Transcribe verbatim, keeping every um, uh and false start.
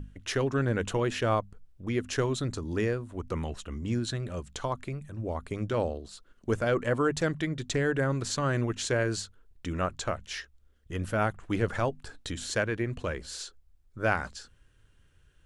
Like children in a toy shop, we have chosen to live with the most amusing of talking and walking dolls, without ever attempting to tear down the sign which says, "Do not touch." In fact, we have helped to set it in place. That